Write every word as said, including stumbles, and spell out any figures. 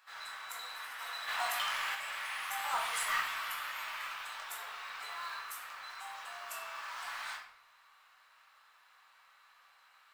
不好意思啊。